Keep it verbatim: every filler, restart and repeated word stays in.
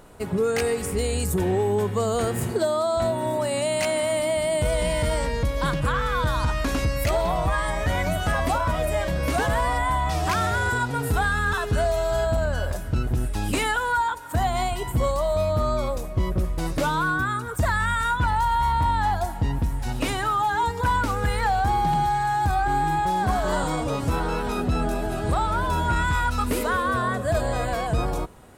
Grace is overflowing. Aha! So I lift my voice and pray, Abba Father, you are faithful, strong tower, you are glorious. Oh, Abba Father.